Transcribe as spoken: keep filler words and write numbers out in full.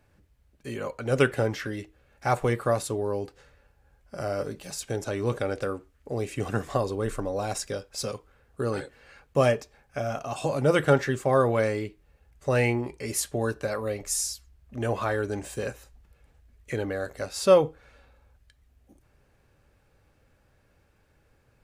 you know, another country halfway across the world. Uh, I guess depends how you look on it. They're only a few hundred miles away from Alaska, so really, right. but uh, a whole, another country far away playing a sport that ranks no higher than fifth in America. So